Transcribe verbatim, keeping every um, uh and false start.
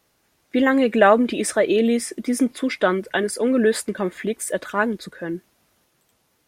Wie lange glauben die Israelis, diesen Zustand eines ungelösten Konflikts ertragen zu können?